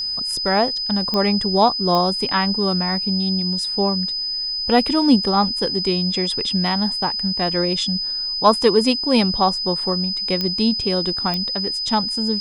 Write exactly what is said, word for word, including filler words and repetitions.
spirit and according to what laws the Anglo-American Union was formed, but I could only glance at the dangers which menaced that confederation, whilst it was equally impossible for me to give a detailed account of its chances of